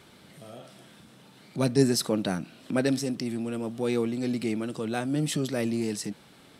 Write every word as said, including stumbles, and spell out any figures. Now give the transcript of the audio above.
waa deux S kontaan ma dem seen T V mu ne ma boo yow li nga liggéey ma ne ko la même chose laay liggéeyal seen